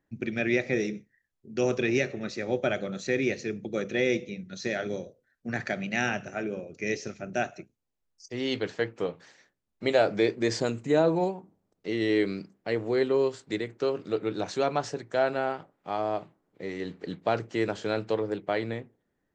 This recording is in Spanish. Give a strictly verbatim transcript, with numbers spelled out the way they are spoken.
un primer viaje de dos o tres días, como decías vos, para conocer y hacer un poco de trekking, no sé, algo, unas caminatas, algo que debe ser fantástico. Sí, perfecto. Mira, de, de Santiago eh, hay vuelos directos. Lo- lo- la ciudad más cercana a eh, el, el Parque Nacional Torres del Paine